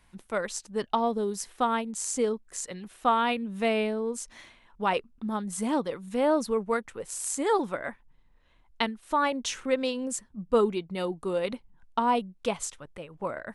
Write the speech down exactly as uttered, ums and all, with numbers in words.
first that all those fine silks and fine veils, why, Ma'amselle, their veils were worked with silver, and fine trimmings boded no good. I guessed what they were.